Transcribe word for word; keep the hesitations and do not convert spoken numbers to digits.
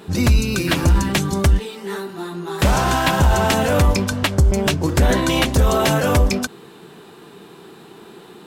Di Carolina mama Caro, utanitoa roho.